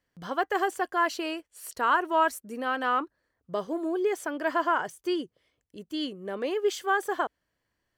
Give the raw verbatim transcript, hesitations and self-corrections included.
भवतः सकाशे star wars दिनानां बहुमूल्यसङ्ग्रहः अस्ति इति न मे विश्वासः।